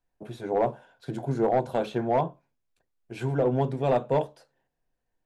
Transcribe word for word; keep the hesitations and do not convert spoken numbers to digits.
plus ce jour-là. Parce que du coup, je rentre chez moi, j'ouvre là, au moment d'ouvrir la porte.